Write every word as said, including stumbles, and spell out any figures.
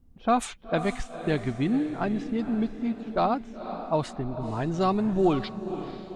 erwächst der Gewinn eines jeden Mitgliedstaats aus dem gemeinsamen Wohlstand.